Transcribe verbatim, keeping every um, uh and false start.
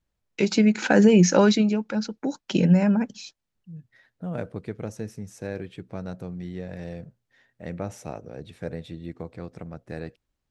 eu tive que fazer isso. Hoje em dia eu penso por quê, né? Mas Não, é porque, pra ser sincero, tipo, anatomia é, é embaçado. É diferente de qualquer outra matéria